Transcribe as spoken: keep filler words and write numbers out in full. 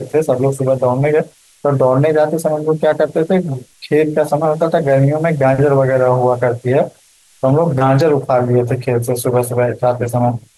थे सब लोग सुबह दौड़ने गए। तो दौड़ने जाते समय हम लोग क्या करते थे, खेत का समय होता था, गर्मियों में गाजर वगैरह हुआ करती है, तो हम लोग गाजर उखाड़ लिए थे खेत से सुबह सुबह जाते समय।